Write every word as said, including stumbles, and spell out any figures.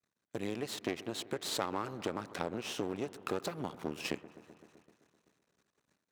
Railway سٹیشنس پٮ۪ٹھ سامان جمع تھاونٕچ سہوٗلیت کۭژاہ محفوٗظ چھِ؟